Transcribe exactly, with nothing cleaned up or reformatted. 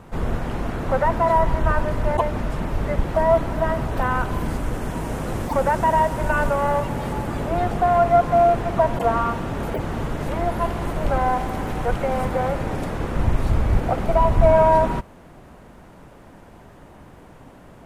小宝島向け出港しました。小宝島の入港予定時刻はじゅうはちじの予定です。お知らせを